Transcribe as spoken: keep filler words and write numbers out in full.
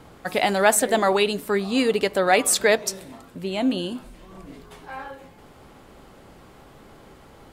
And the rest of them are waiting for you to get the right script via me.